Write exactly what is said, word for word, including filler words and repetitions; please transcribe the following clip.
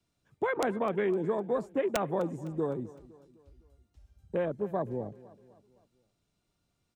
Põe mais uma vez, João. Gostei da voz desses dois. É, por favor.